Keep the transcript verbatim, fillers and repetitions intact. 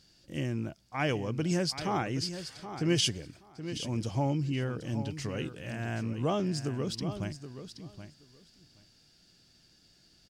in Iowa, in but he has ties, he has ties to Michigan. To Michigan. He owns a home here in Detroit and runs the roasting plant.